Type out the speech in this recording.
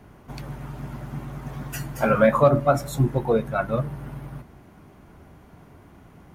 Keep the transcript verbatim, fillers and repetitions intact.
a lo mejor pasas un poco de calor.